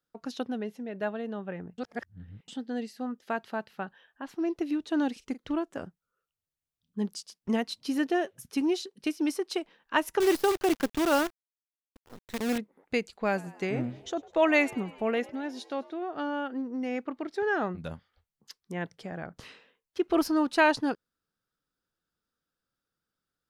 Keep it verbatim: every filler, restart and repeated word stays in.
защото на мен се ми е давали едно време. Mm-hmm. Защото да нарисувам това, това, това. Аз в момента ви уча на архитектурата. Значи, значи ти за да стигнеш, ти си мисля, че аз искам да рисувам карикатура, нали, пети клас дете, mm. защото по-лесно. По-лесно е, защото а, не е пропорционално. Да. Няма такива работа. Ти първо се научаваш на